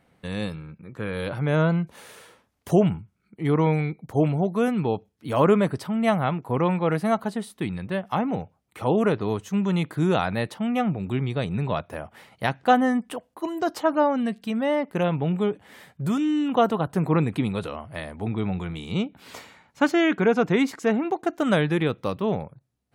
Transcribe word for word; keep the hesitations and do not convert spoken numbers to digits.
그 하면 봄 요런 봄 혹은 뭐 여름의 그 청량함 그런 거를 생각하실 수도 있는데 아니 뭐 겨울에도 충분히 그 안에 청량 몽글미가 있는 것 같아요. 약간은 조금 더 차가운 느낌의 그런 몽글 눈과도 같은 그런 느낌인 거죠. 예, 몽글몽글미. 사실 그래서 데이식스의 행복했던 날들이었다도